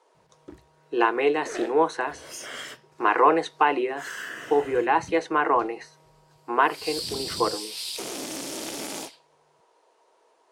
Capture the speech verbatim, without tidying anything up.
Lamelas sinuosas, marrones pálidas o violáceas marrones, margen uniforme.